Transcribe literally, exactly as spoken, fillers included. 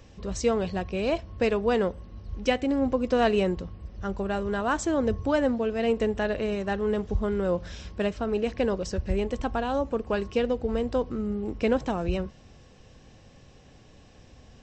La situación es la que es, pero bueno, ya tienen un poquito de aliento. Han cobrado una base donde pueden volver a intentar eh, dar un empujón nuevo. Pero hay familias que no, que su expediente está parado por cualquier documento mmm, que no estaba bien.